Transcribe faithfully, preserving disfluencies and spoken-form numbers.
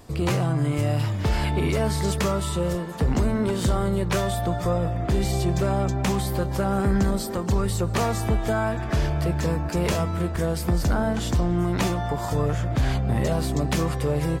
Если спросят, то мы не в зоне доступа. Без тебя пустота, но с тобой все просто так. Ты, как и я, прекрасно знаешь, что мы не похожи. Но я смотрю в твои